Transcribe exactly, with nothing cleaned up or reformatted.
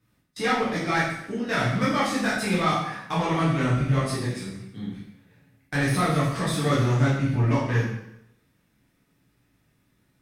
See, I want, like, all now, remember I've said that thing about I'm on a hundred and people aren't sitting next to me? Mm. And there's times I've crossed the road and I've heard people lock their